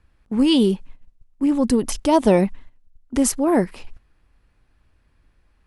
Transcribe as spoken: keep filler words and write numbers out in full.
We, we will do it together. This work.